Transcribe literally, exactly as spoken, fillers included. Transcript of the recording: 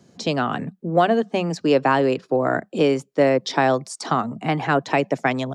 on, one of the things we evaluate for is the child's tongue and how tight the frenulum